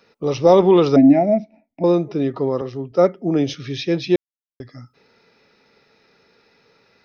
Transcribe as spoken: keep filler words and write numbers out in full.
Les vàlvules danyades poden tenir com a resultat una insuficiència cardíaca.